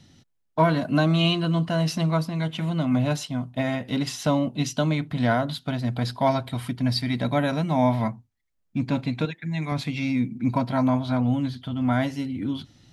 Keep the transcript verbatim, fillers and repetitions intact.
Olha, na minha ainda não tá nesse negócio negativo, não, mas é assim, ó, é, eles são, eles estão meio pilhados, por exemplo, a escola que eu fui transferida agora, ela é nova. Então tem todo aquele negócio de encontrar novos alunos e tudo mais, e os,